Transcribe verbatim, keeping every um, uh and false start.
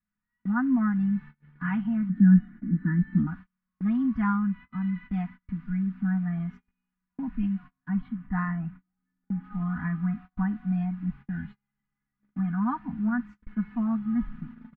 One morning I had just, as I thought, lain down on the deck to breathe my last, hoping I should die before I went quite mad with thirst, when all at once the fog lifted,